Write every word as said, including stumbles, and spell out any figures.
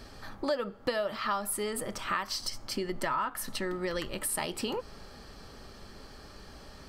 Little boat houses attached to the docks, which are really exciting.